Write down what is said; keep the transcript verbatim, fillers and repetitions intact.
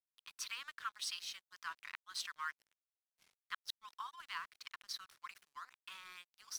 and today I'm in conversation with Doctor Alistair Martin. Now let's scroll all the way back to episode forty-four, and you'll